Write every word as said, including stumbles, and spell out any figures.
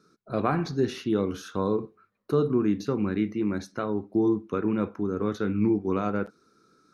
Abans d'eixir el sol, tot l'horitzó marítim està ocult per una poderosa nuvolada.